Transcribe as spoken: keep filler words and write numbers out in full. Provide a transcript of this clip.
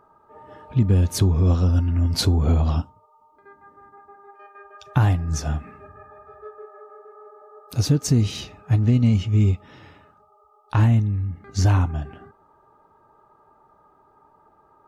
Liebe Zuhörerinnen und Zuhörer, einsam. Das hört sich ein wenig wie ein Samen.